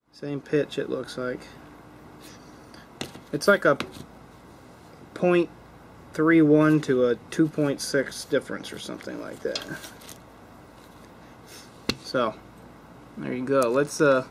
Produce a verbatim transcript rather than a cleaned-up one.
Same pitch it looks like. It's like a zero point three one to a two point six difference or something like that. So, there you go. Let's uh